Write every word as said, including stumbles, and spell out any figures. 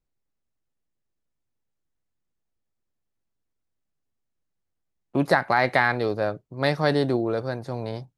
รู้จักรายการอยู่แต่ไม่ค่อยได้ดูเลยเพื่อนช่วงนี้